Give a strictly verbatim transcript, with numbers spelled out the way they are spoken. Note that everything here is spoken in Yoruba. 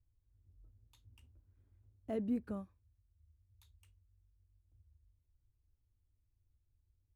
Ẹbí kan.